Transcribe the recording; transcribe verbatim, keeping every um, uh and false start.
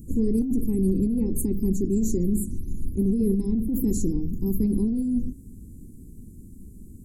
reporting, declining any outside contributions, and we are non-professional, offering only